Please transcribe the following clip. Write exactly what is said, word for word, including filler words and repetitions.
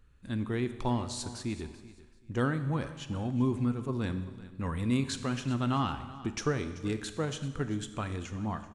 and grave pause succeeded, during which no movement of a limb nor any expression of an eye betrayed the expression produced by his remark.